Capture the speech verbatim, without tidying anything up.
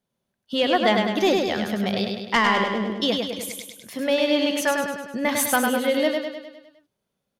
hela den grejen för mig är oetisk. För mig är det liksom nästan irrelevant.